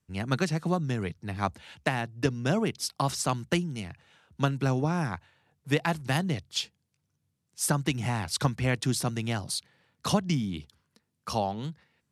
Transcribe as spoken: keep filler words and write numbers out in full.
เงี้ยมันก็ใช้คำว่า merit นะครับแต่ the merits of something เนี่ยมันแปลว่า the advantage something has compared to something else ข้อดีของ